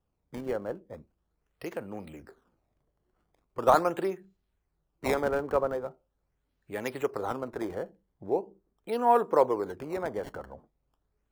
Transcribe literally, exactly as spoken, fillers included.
P M L N, ٹھیک ہے, نون league. Pradhan Mantri P M L N کا بنے گا, یعنی کہ جو پردھان منتری ہے وہ ان آل پروبیبلٹی, یہ میں گیس کر رہا ہوں,